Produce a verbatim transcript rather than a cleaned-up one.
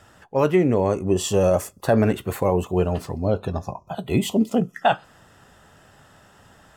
Well, I do know it was uh, ten minutes before I was going home from work, and I thought, I better do something.